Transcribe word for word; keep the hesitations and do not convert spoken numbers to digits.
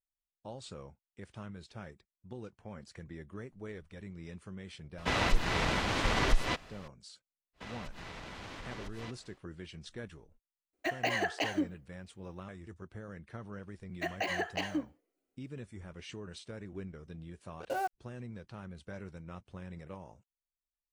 Also, if time is tight, bullet points can be a great way of getting the information down. Don'ts. one. Have a realistic revision schedule. Planning your study in advance will allow you to prepare and cover everything you might need to know. Even if you have a shorter study window than you thought, planning the time is better than not planning at all.